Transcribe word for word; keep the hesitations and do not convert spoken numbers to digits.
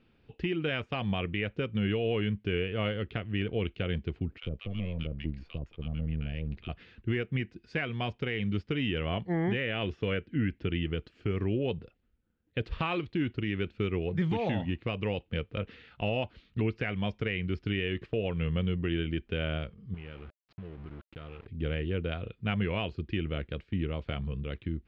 Till det här samarbetet nu, jag har ju inte, jag, jag kan, vi orkar inte fortsätta med de där byggsatserna med mina enkla. Du vet, mitt Selmas träindustrier va, mm. det är alltså ett utrivet förråd. Ett halvt utrivet förråd på tjugo kvadratmeter. Ja, och Selmas träindustri är ju kvar nu, men nu blir det lite mer småbrukargrejer där. Nej, men jag har alltså tillverkat fyra till femhundra kub